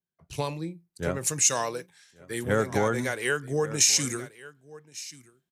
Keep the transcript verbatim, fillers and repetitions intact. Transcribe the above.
Plumlee yeah. coming from Charlotte. Yeah. They, Eric got, Gordon. They got Eric Gordon, Eric the shooter. Got Eric Gordon, the shooter.